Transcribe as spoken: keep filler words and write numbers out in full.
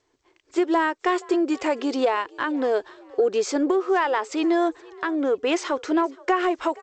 जेब्ला कास्टिं दिथागिरिया आंनो अडिशनबो होआलासैनो आंनो बे सावथुनाव गाहाय फाव